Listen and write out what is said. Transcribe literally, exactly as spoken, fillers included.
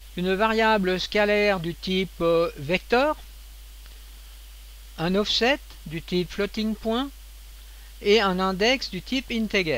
une variable scalaire du type euh, vecteur, un offset du type floating point et un index du type integer.